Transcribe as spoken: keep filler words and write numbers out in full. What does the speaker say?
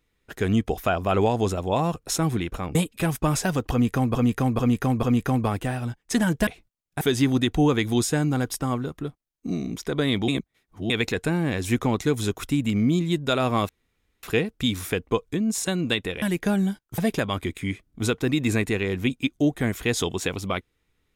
Reconnu pour faire valoir vos avoirs sans vous les prendre. Mais quand vous pensez à votre premier compte, premier compte, premier compte, premier compte bancaire, tu sais, dans le temps, vous faisiez vos dépôts avec vos scènes dans la petite enveloppe, là. Hum, c'était bien beau. Oui, avec le temps, ce vieux compte-là vous a coûté des milliers de dollars en frais, puis vous ne faites pas une scène d'intérêt. À l'école, là, avec la banque Q, vous obtenez des intérêts élevés et aucun frais sur vos services bancaires.